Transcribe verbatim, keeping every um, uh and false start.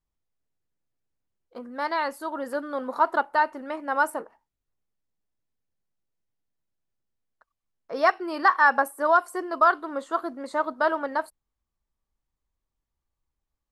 المانع الصغري ضمن المخاطرة بتاعة المهنة مثلا. يا ابني لا، بس هو في سن برضو مش واخد مش هاخد باله من نفسه.